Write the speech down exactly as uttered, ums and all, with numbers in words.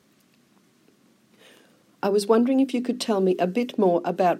I was wondering if you could tell me a bit more about